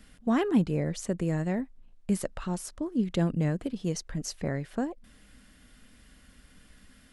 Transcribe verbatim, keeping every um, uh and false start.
"Why, my dear," said the other, "is it possible you don't know that he is Prince Fairyfoot?"